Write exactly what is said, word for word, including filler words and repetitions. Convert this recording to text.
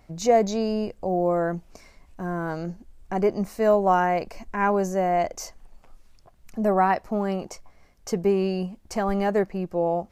judgy, or um, I didn't feel like I was at the right point to be telling other people